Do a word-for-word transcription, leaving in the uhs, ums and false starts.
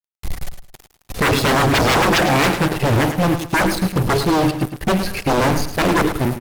Durch seine besondere Art hat Herr Hoffmann Spaß und Verbesserung des Gepäcksklima beigetragen.